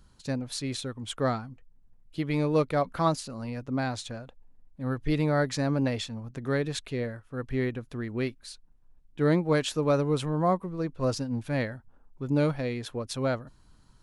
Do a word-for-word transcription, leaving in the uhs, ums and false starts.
extent of sea circumscribed, keeping a lookout constantly at the masthead, and repeating our examination with the greatest care for a period of three weeks, during which the weather was remarkably pleasant and fair, with no haze whatsoever.